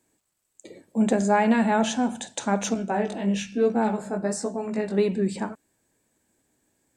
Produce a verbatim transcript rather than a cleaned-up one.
Unter seiner Herrschaft trat schon bald eine spürbare Verbesserung der Drehbücher ein.